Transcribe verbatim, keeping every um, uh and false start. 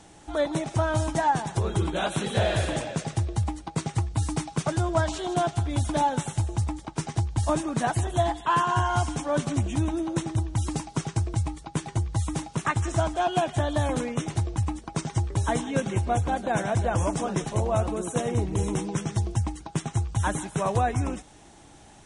pè ní founder. olùdásílẹ̀. Olúwaṣínà Peters olùdásílẹ̀ Afrojuju. àti sọ tẹ́lẹ̀ tẹ́lẹ̀ rí ayé òde pátá dáradà wọ́n kàn lè fọwọ́ aago sẹ́yìn ni àsìkò àwa youth